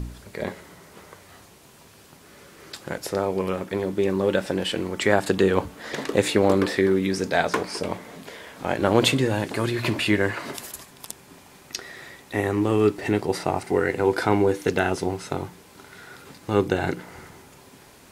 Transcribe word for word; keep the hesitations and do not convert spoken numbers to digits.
Okay. Alright, so that'll load up and you'll be in low definition, which you have to do if you want to use the Dazzle. So, alright, now once you do that, go to your computer and load Pinnacle software. It will come with the Dazzle, so load that.